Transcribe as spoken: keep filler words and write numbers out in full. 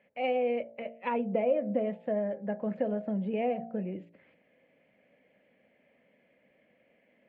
É, é, a ideia dessa da constelação de Hércules